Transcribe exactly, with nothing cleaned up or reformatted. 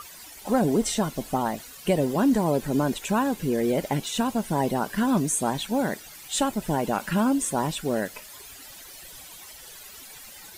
Grow with Shopify. Get a one dollar per month trial period at shopify.com slash work. Shopify.com slash work.